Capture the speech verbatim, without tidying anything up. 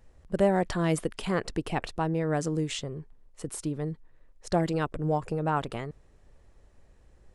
"But there are ties that can't be kept by mere resolution," said Stephen, starting up and walking about again.